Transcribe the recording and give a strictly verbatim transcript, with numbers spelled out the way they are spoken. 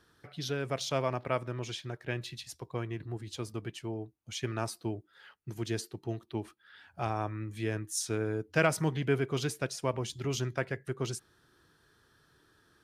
taki, że Warszawa naprawdę może się nakręcić i spokojnie mówić o zdobyciu osiemnastu dwudziestu punktów, um, więc teraz mogliby wykorzystać słabość drużyn, tak jak wykorzystali